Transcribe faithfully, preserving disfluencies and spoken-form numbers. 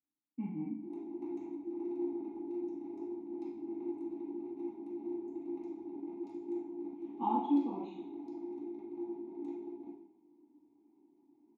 Hı hı. A, çok hoş.